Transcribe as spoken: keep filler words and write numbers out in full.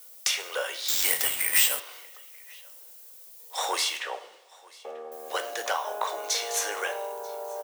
听了一夜的雨声，呼吸中闻得到空气滋润，